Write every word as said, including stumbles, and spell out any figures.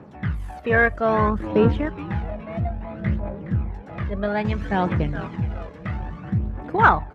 Spherical spaceship? The Millennium Falcon. Cool.